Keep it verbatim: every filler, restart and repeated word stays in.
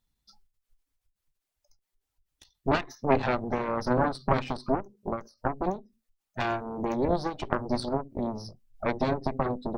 Next, we have the Zero's Precious group. Let's open it. And the usage of this group is identical to